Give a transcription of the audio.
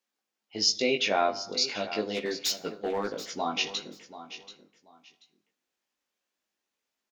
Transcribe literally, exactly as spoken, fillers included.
His day job was calculator to the Board of Longitude.